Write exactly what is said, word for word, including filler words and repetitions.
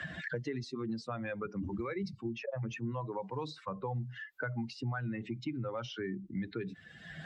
Хотели сегодня с вами об этом поговорить. Получаем очень много вопросов о том, как максимально эффективна ваша методика.